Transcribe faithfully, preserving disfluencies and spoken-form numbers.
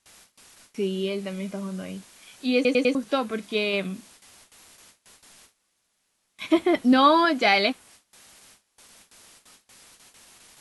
Sí, él también está jugando ahí. Y es que me gustó porque... No, ya él es...